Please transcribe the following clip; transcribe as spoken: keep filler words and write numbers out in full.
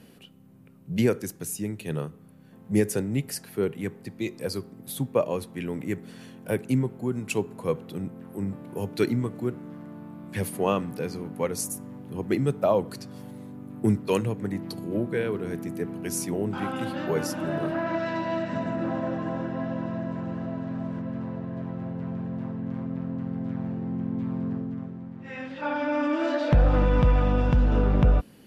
Wie hat das passieren können? Mir hat es an nichts gefällt. Ich habe die also super Ausbildung, ich habe immer einen guten Job gehabt und, und habe da immer gut performt. Also war das, hat mir immer taugt. Und dann hat mir die Droge oder halt die Depression wirklich alles genommen.